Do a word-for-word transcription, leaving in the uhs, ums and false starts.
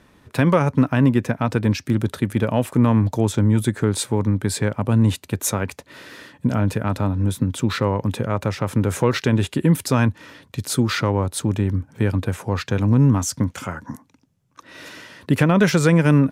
Im September hatten einige Theater den Spielbetrieb wieder aufgenommen. Große Musicals wurden bisher aber nicht gezeigt. In allen Theatern müssen Zuschauer und Theaterschaffende vollständig geimpft sein. Die Zuschauer zudem während der Vorstellungen Masken tragen. Die kanadische Sängerin